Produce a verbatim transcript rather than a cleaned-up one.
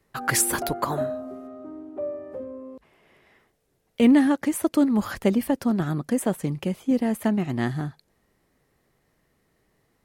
قصتكم إنها قصة مختلفة عن قصص كثيرة سمعناها.